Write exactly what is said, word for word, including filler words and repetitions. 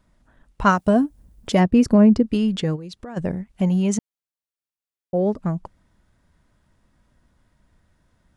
Papa, Jappy's going to be Joey's brother, and he is an old uncle.